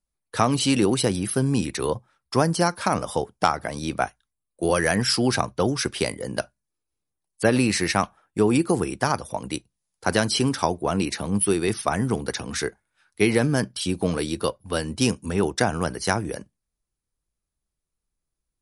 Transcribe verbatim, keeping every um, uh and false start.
康熙留下一份密折，专家看了后大感意外，果然书上都是骗人的。在历史上有一个伟大的皇帝，他将清朝管理成最为繁荣的城市，给人们提供了一个稳定没有战乱的家园。